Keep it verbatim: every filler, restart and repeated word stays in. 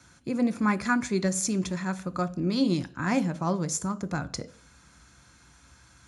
Even if my country does seem to have forgotten me, I have always thought about it.